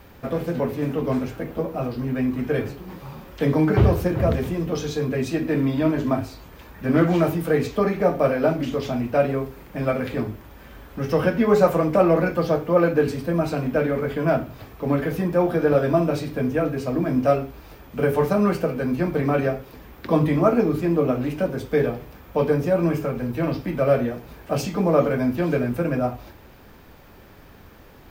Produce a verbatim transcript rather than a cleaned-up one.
catorce por ciento con respecto a dos mil veintitrés. En concreto, cerca de ciento sesenta y siete millones más. De nuevo, una cifra histórica para el ámbito sanitario en la región. Nuestro objetivo es afrontar los retos actuales del sistema sanitario regional, como el creciente auge de la demanda asistencial de salud mental, reforzar nuestra atención primaria, continuar reduciendo las listas de espera, potenciar nuestra atención hospitalaria, así como la prevención de la enfermedad